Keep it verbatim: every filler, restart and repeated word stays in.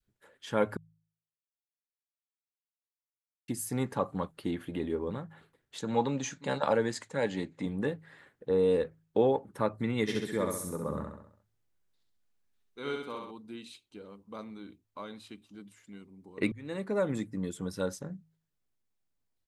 Şarkı hissini tatmak keyifli geliyor bana. İşte modum düşükken de arabeski tercih ettiğimde e, o tatmini yaşatıyor aslında bana. Evet abi, o değişik ya. Ben de aynı şekilde düşünüyorum bu E, arada. günde ne kadar müzik dinliyorsun mesela sen?